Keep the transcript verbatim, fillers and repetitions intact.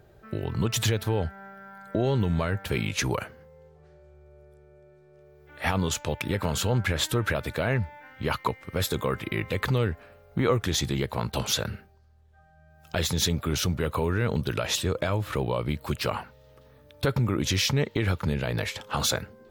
og nittiotrettivu og nummer tjueogtjúgu. Hannes Pottl Jekvansson, prestor, pratikar, Jakob Vestergaard er deknor, vi orklesitter Jekvan Thomsen. Eisne synker Sumbia-kåre under Lasli og av Froa vi Kutja. Tøkkengur i kyrkene er Høgne Reinert Hansen.